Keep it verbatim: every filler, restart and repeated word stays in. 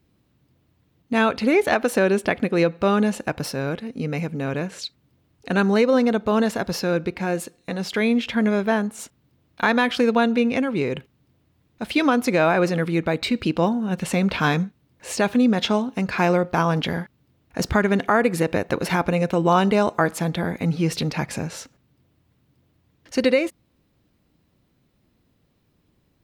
Now, today's episode is technically a bonus episode, you may have noticed. And I'm labeling it a bonus episode because, in a strange turn of events, I'm actually the one being interviewed. A few months ago, I was interviewed by two people at the same time, Stephanie Mitchell and Kyler Ballinger, as part of an art exhibit that was happening at the Lawndale Art Center in Houston, Texas. So today's